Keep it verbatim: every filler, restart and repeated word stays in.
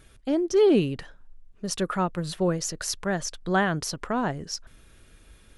"Indeed?" Mister Cropper's voice expressed bland surprise.